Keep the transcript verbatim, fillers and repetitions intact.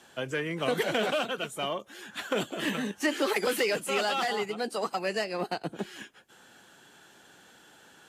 梁振英講嘅特首，即係都係嗰四個字啦，睇下你點樣組合嘅啫咁啊。